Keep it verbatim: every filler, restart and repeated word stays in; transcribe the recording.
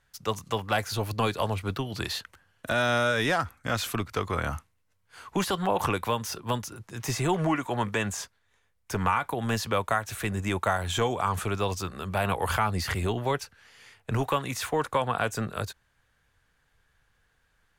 Dat, dat blijkt alsof het nooit anders bedoeld is. Uh, ja, ja, zo voel ik het ook wel, ja. Hoe is dat mogelijk? Want, want het is heel moeilijk om een band te maken, om mensen bij elkaar te vinden die elkaar zo aanvullen dat het een, een bijna organisch geheel wordt. En hoe kan iets voortkomen uit een... Uit